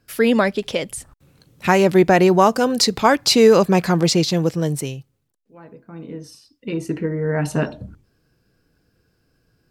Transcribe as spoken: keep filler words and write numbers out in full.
Free Market Kids. Hi, everybody. Welcome to part two of my conversation with Lindsay. Why Bitcoin is a superior asset.